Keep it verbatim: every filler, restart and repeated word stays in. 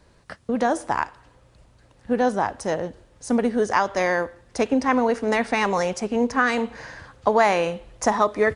Who does that? Who does that to somebody who's out there taking time away from their family, taking time away to help your